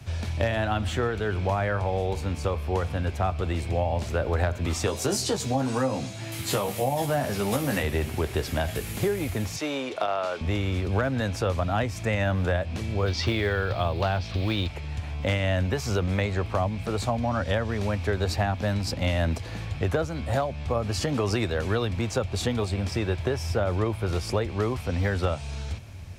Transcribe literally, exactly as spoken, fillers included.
And I'm sure there's wire holes and so forth in the top of these walls that would have to be sealed. So this is just one room. So all that is eliminated with this method. Here you can see uh, the remnants of an ice dam that was here uh, last week. And this is a major problem for this homeowner. Every winter this happens, and it doesn't help uh, the shingles either. It really beats up the shingles. You can see that this uh, roof is a slate roof, and here's a